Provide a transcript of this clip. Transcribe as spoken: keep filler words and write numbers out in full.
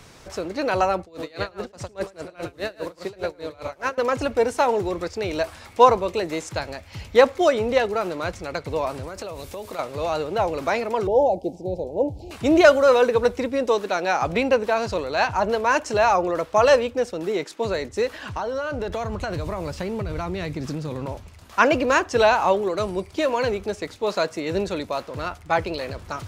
வந்துட்டு நல்லா தான் போகுது. ஏன்னா வந்து ஃபர்ஸ்ட் மேட்ச் நெதர்லாந்து அதுக்கப்புறம் ஸ்ரீலங்கா கூட விளையாடுறாங்க. அந்த மேட்ச்சில் பெருசாக அவங்களுக்கு ஒரு பிரச்சனை இல்லை, போகிற போக்கில் ஜெயிச்சிட்டாங்க. எப்போ இந்தியா கூட அந்த மேட்ச் நடக்குதோ, அந்த மேட்ச்சில் அவங்க தோக்குறாங்களோ, அது வந்து அவங்களை பயங்கரமாக லோ ஆக்கிடுச்சுன்னே சொல்லணும். இந்தியா கூட வேர்ல்டு கப்பில் திருப்பியும் தோத்துட்டாங்க அப்படின்றதுக்காக சொல்லலை, அந்த மேட்ச்சில் அவங்களோட பல வீக்னஸ் வந்து எக்ஸ்போஸ் ஆயிடுச்சு. அதுதான் இந்த டோர்னமெண்ட்டில் அதுக்கப்புறம் அவங்களை சைன் பண்ண விடாமே ஆக்கிடுச்சுன்னு சொல்லணும். அன்றைக்கி மேட்ச்சில் அவங்களோட முக்கியமான வீக்னஸ் எக்ஸ்போஸ் ஆச்சு எதுன்னு சொல்லி பார்த்தோன்னா பேட்டிங் லைனப் தான்.